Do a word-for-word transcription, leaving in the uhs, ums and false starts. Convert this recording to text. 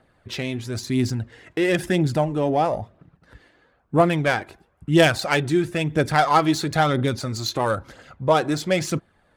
change this season if things don't go well. Running back. Yes, I do think that Ty- obviously Tyler Goodson's a starter, but this may